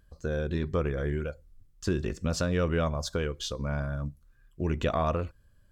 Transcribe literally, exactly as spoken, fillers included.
Det börjar ju rätt tidigt. Men sen gör vi ju annat skoj också med olika arr.